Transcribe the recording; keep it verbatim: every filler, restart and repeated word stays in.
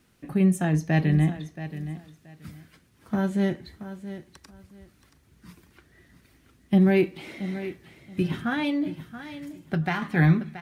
Queen size bed in it. Closet. Closet. And right, and right behind, behind the bathroom.